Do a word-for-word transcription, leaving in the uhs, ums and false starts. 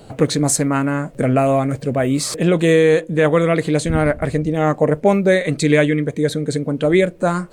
próxima semana traslado a nuestro país. Es lo que, de acuerdo a la legislación argentina, corresponde. En Chile hay una investigación que se encuentra abierta.